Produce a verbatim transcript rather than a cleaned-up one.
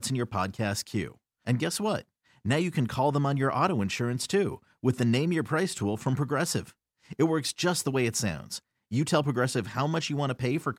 in your podcast queue. And guess what? Now you can call them on your auto insurance too with the Name Your Price tool from Progressive. It works just the way it sounds. You tell Progressive how much you want to pay for